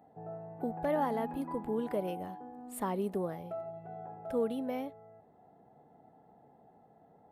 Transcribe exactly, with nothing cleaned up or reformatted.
ऊपर वाला भी कबूल करेगा सारी दुआएं। थोड़ी मैं